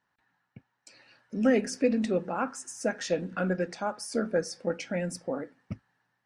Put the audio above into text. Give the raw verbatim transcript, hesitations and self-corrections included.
The legs fit into a box section under the top surface for transport.